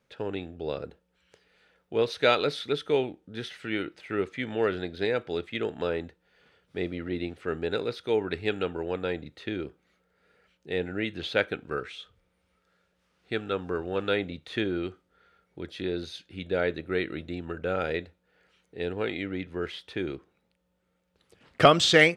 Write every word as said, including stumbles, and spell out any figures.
toning blood. Well, Scott, let's let's go just through through a few more as an example, if you don't mind maybe reading for a minute. Let's go over to hymn number one ninety-two and read the second verse. Hymn number one ninety-two, which is, He died, the great Redeemer died. And why don't you read verse two? Come, saint,